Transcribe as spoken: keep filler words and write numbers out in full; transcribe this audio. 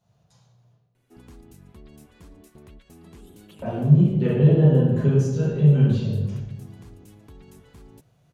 Galerie der Bildenden Künste in München.